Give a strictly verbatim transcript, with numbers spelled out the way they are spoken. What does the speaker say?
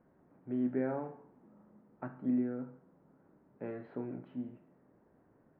Maebell Artelia and Sonji